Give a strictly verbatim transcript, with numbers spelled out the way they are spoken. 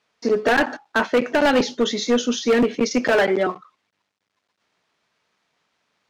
ciutat afecta la disposició social i física del lloc.